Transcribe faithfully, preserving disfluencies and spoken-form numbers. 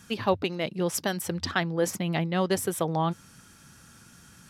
hoping that you'll spend some time listening. I know this is a long